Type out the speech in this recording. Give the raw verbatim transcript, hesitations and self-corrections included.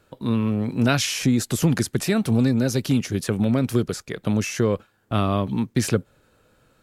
наші стосунки з пацієнтом, вони не закінчуються в момент виписки, тому що а, після